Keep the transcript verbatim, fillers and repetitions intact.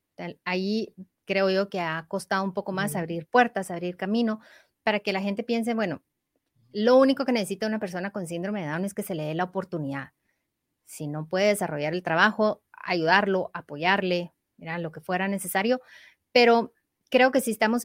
Ahí creo yo que ha costado un poco más abrir puertas, abrir camino, para que la gente piense, bueno, lo único que necesita una persona con síndrome de Down es que se le dé la oportunidad. Si no puede desarrollar el trabajo, ayudarlo, apoyarle, mira, lo que fuera necesario. Pero creo que sí estamos